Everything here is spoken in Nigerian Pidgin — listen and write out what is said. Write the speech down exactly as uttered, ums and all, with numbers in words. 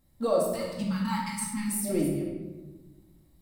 Ghost Ibadan Expressway.